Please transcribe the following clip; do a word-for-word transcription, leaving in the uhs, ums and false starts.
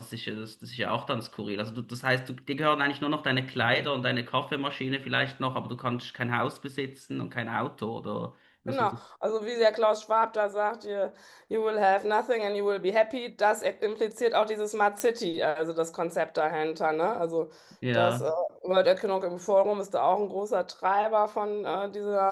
Das ist ja, das, das ist ja auch dann skurril. Also du, das heißt, du, dir gehören eigentlich nur noch deine Kleider und deine Kaffeemaschine vielleicht noch, aber du kannst kein Haus besitzen und kein Auto oder was ist Genau, das? also wie der Klaus Schwab da sagt, you, you will have nothing and you will be happy, das impliziert auch diese Smart City, also das Konzept dahinter, ne? Also das äh, Ja. World Economic Forum ist da auch ein großer Treiber von äh, dieser